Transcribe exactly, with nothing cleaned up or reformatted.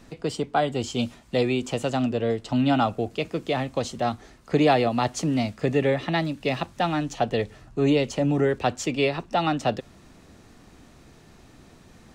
깨끗이 빨듯이 레위 제사장들을 정련하고 깨끗게 할 것이다. 그리하여 마침내 그들을 하나님께 합당한 자들, 의의 제물을 바치기에 합당한 자들